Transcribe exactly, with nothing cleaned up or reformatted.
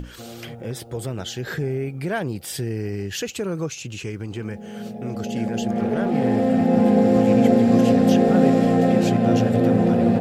spoza naszych granic. Sześcioro gości dzisiaj będziemy gościli w naszym programie. Podzieliliśmy tych gości na trzy pary. W pierwszej parze witam panią